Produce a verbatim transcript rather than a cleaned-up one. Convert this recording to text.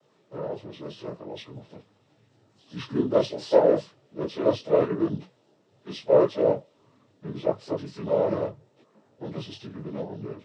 Ja, als we zes zeggen was genoeg. Die spielen best auf South, wer zuerst drei gewinnt, ist weiter. Wie gesagt, Viertelfinale. Und das ist die Gewinnerrunde.